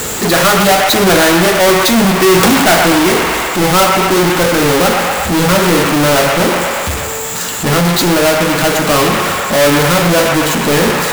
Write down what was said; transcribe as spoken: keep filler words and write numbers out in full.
जहां भी आप चिन्ह लगाएंगे और चिन्ह पे ही काटेंगे वहां आपको कोई दिक्कत नहीं होगा। यहाँ भी मैं आपको यहाँ भी चिन्ह लगा के दिखा चुका हूँ और यहाँ भी आप देख चुके हैं